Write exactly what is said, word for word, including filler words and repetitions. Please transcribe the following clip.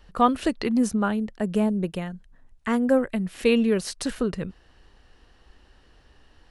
Conflict in his mind again began. Anger and failure stifled him.